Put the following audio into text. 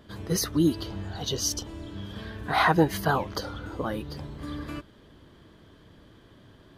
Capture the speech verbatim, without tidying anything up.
This week, I just, I haven't felt like